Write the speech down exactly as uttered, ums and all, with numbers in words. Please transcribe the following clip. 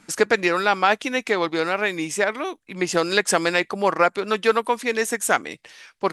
Es que prendieron la máquina y que volvieron a reiniciarlo y me hicieron el examen ahí como rápido. No, yo no confío en ese examen,